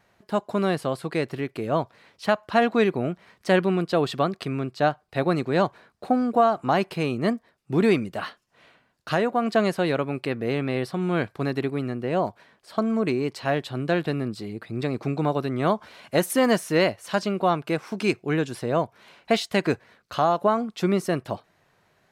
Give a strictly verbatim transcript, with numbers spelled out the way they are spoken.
터 코너에서 소개해드릴게요. 샵 팔구일공, 짧은 문자 오십 원, 긴 문자 백 원이고요. 콩과 마이케이는 무료입니다. 가요광장에서 여러분께 매일매일 선물 보내드리고 있는데요. 선물이 잘 전달됐는지 굉장히 궁금하거든요. 에스엔에스에 사진과 함께 후기 올려주세요. 해시태그 가광주민센터,